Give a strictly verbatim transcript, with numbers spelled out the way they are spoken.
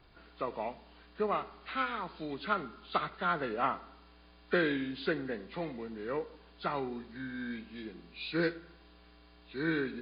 就講，佢話他父親撒迦利亞被聖靈充滿了，就預言說：主耶